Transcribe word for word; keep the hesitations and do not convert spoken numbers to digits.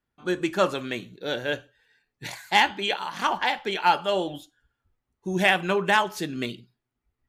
because of me. Uh, happy, how happy are those who have no doubts in me?